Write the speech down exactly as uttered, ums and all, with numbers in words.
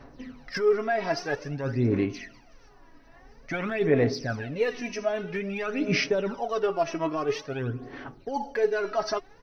görmək həsrətində deyilik. Görmək belə istəmirik. Niyə? Çünki mənim dünyavi işlərim o qədər başıma qarışdırır. O qədər qaçaq